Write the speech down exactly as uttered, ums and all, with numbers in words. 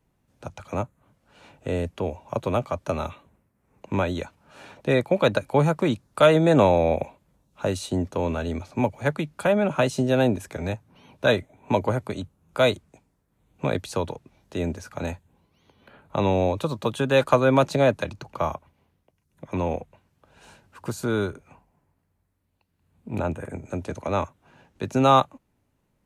だったかな。えっと、あとなんかあったな。まあいいや。で、今回ごひゃくいっかいめの配信となります。まあごひゃくいっかいめの配信じゃないんですけどね。第、まあ、ごひゃくいっかいのエピソードっていうんですかね。あの、ちょっと途中で数え間違えたりとか、あの、複数、なんだよ、なんていうのかな。別な